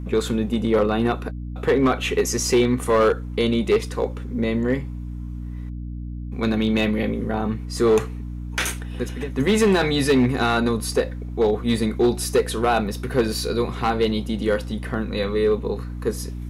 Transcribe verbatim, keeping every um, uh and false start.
goes from the D D R lineup. Pretty much it's the same for any desktop memory. When I mean memory, I mean RAM. So let's begin. The reason I'm using uh, an old stick, well, using old sticks of RAM is because I don't have any D D R three currently available. Because